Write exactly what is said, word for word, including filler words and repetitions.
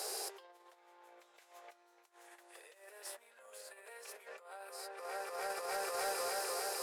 Eres mi luz, eres mi paz.